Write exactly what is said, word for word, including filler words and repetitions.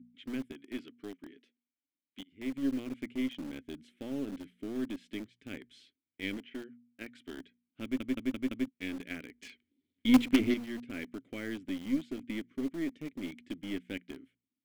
Which method is appropriate? Behavior modification methods fall into four distinct types: amateur, expert, habit, and addict. Each behavior type requires the use of the appropriate technique to be effective.